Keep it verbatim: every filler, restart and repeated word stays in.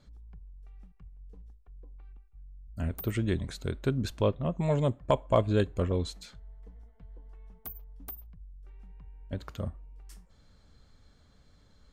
А, это тоже денег стоит. Это бесплатно. Вот можно папа взять, пожалуйста. Это кто?